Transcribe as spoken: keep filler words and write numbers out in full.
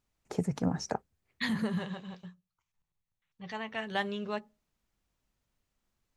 気づきました。なかなかランニングは